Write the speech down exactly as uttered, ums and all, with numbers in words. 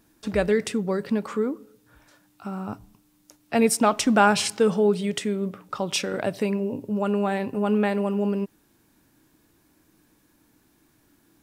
together to work in a crew. Uh, and it's not to bash the whole YouTube culture. I think one, one man, one woman